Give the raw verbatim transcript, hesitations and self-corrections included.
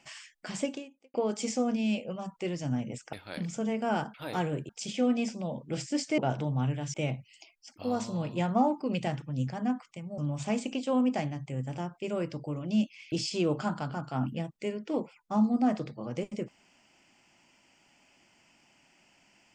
化石ってこう地層に埋まってるじゃないですか。はいはい。でもそれがはい。ある地表にその露出してがどうもあるらしくて、そこはそのあ山奥みたいなところに行かなくても、その採石場みたいになってるだだっ広いところに石をカンカンカンカンやってると、アンモナイトとかが出て